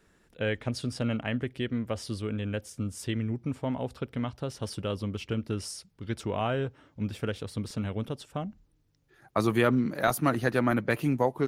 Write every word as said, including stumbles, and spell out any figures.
Äh, kannst du uns dann einen Einblick geben, was du so in den letzten zehn Minuten vorm Auftritt gemacht hast? Hast du da so ein bestimmtes Ritual, um dich vielleicht auch so ein bisschen herunterzufahren? Also wir haben erstmal, ich hatte ja meine Backing Vocals